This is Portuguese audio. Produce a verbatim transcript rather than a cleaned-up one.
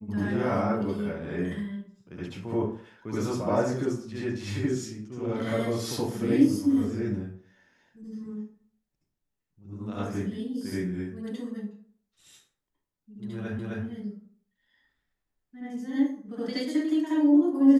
Engolir a água, cara. É, é tipo, coisas básicas do dia a dia, assim, tu acaba sofrendo pra fazer, né? Uhum. Do nada Nossa, bem isso. entender. Muito ruim. Muito ruim, muito ruim mesmo. Mas, né, o importante é tentar alguma coisa.